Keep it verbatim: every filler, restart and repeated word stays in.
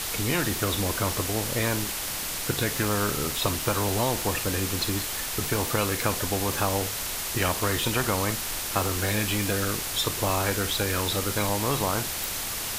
community feels more comfortable, and particular some federal law enforcement agencies would feel fairly comfortable with how the operations are going, how they're managing their supply, their sales, everything along those lines.